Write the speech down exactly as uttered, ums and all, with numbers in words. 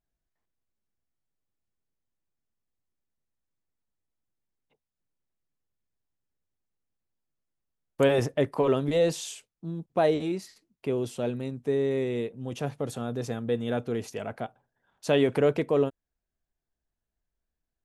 Pues eh, Colombia es un país que usualmente muchas personas desean venir a turistear acá. O sea, yo creo que Colombia